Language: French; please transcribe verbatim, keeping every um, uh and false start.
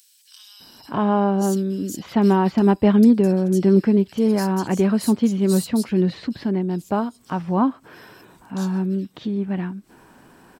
Hem, ça m'a ça m'a permis de de me connecter à à des ressentis, des émotions que je ne soupçonnais même pas avoir, hem, qui voilà.